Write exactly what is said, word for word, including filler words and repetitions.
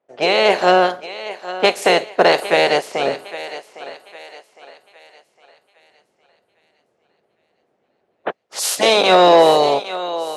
Guerra, o que você prefere assim? Senhor.